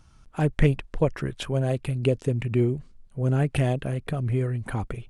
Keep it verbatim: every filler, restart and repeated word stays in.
I paint portraits when I can get them to do. When I can't, I come here and copy.